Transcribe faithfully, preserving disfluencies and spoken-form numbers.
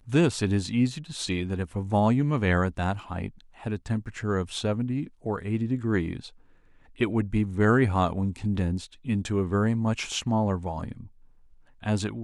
This, it is easy to see that if a volume of air at that height had a temperature of seventy or eighty degrees, it would be very hot when condensed into a very much smaller volume, as it